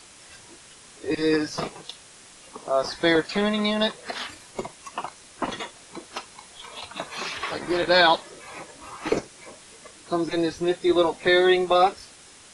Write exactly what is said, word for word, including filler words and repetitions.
is a spare tuning unit. If I get it out, comes in this nifty little carrying box.